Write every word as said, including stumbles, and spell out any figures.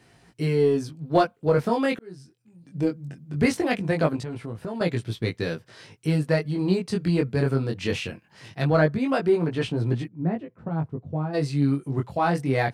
is what what a filmmaker is. The, the best thing I can think of in terms from a filmmaker's perspective is that you need to be a bit of a magician. And what I mean by being a magician is magic, magic craft requires you requires the act